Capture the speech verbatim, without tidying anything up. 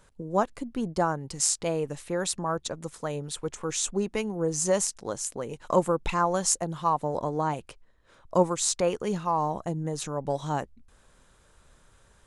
What could be done to stay the fierce march of the flames which were sweeping resistlessly over palace and hovel alike, over stately hall and miserable hut?